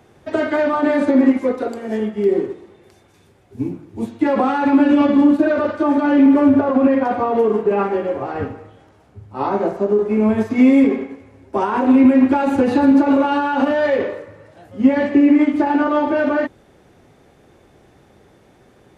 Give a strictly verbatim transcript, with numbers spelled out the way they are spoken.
कहवाने assembly को चलने नहीं दिए। उसके बाद में जो दूसरे बच्चों का इनकाउंटर होने का था वो रुक गया मेरे भाई। आज असदुद्दीन ओवैसी पार्लियामेंट का सेशन चल रहा है, ये टीवी चैनलों पे बैठ